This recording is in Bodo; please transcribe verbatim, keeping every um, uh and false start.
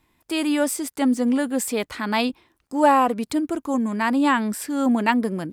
स्टेरिअ' सिस्टेमजों लोगोसे थानाय गुवार बिथोनफोरखौ नुनानै आं सोमोनांदोंमोन!